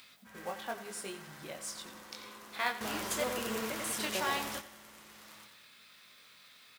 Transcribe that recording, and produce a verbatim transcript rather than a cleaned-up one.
What have you said yes to? Have you said yes to trying to